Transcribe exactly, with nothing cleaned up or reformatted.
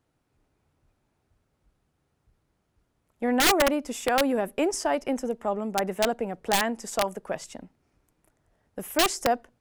You're now ready to show you have insight into the problem by developing a plan to solve the question. The first step